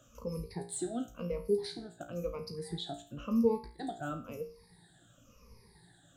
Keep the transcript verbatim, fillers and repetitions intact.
Kommunikation an der Hochschule für angewandte Wissenschaften Hamburg im Rahmen eines